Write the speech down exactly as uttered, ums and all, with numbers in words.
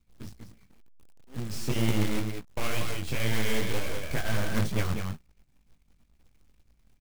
Sì, poi c'è... come si chiama?